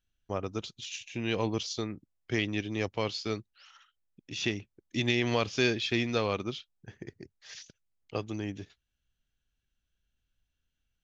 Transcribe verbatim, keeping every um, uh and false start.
vardır. Sütünü alırsın, peynirini yaparsın. Şey, ineğin varsa şeyin de vardır. Adı neydi?